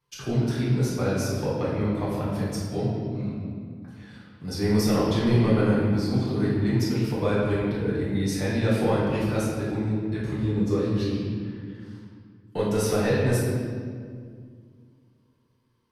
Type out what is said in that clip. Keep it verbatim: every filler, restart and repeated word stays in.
stromgetrieben ist, weil es sofort bei ihm im Kopf anfängt zu brummen. Mhm. Und deswegen muss dann auch Jimmy immer, wenn er ihn besucht oder ihm Lebensmittel vorbeibringt, äh, irgendwie das Handy davor in den Briefkasten deponieren, deponieren und solche Geschichten. Und das Verhältnis